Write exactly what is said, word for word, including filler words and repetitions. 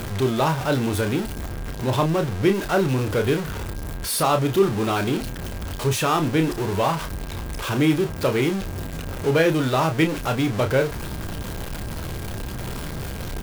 عبداللہ المزنی، محمد بن المنکدر، ثابت البنانی، ہشام بن عروہ، حمید الطویل، عبید اللہ بن ابی بکر